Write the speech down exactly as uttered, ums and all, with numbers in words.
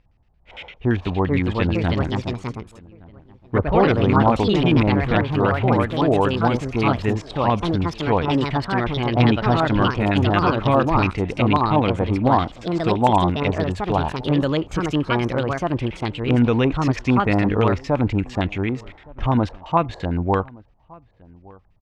Here's the word used in the sentence. Reportedly, Model T manufacturer Henry Ford once gave this to Hobson's choice. Any customer can, any customer can have a car painted any color that he wants, so long as it is black. In the late sixteenth and early seventeenth centuries, in the late sixteenth and early seventeenth centuries, Thomas Hobson worked